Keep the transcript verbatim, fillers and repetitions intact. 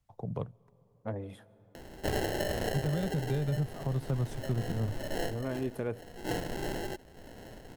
احكم برضه. ايوه. انت مالك قد ايه داخل في حوار السايبر سيكيورتي ده؟ انا ايه تلاتة.